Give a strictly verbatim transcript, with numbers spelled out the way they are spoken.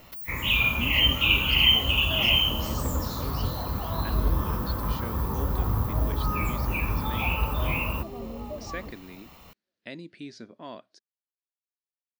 Secondly, any piece of art